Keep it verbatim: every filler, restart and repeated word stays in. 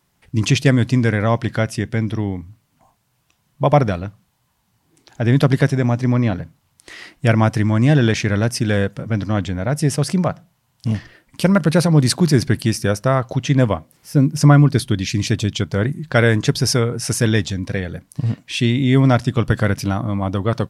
Din ce știam eu, Tinder era o aplicație pentru babardeală. A devenit o aplicație de matrimoniale. Iar matrimonialele și relațiile pentru noua generație s-au schimbat. Mm. Chiar mi-ar plăcea să am o discuție despre chestia asta cu cineva. Sunt, sunt mai multe studii și niște cercetări care încep să, să, să se lege între ele. Mm. Și e un articol pe care ți l-am adăugat